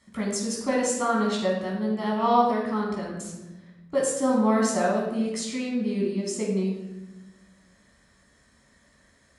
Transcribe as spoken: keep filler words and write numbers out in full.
The prince was quite astonished at them and at all their contents, but still more so at the extreme beauty of Signy.